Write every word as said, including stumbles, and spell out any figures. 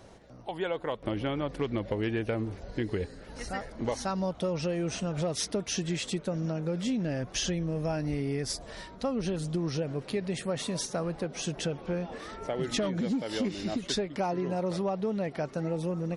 O wielokrotność, no, no trudno powiedzieć, tam dziękuję. Sa Bo... Samo to, że już na przykład sto trzydzieści ton na godzinę przyjmowanie jest, to już jest duże, bo kiedyś właśnie stały te przyczepy, cały ciągniki i czekali na rozładunek, a ten rozładunek